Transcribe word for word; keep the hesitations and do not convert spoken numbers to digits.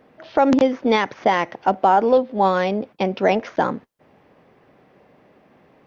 from his knapsack a bottle of wine and drank some.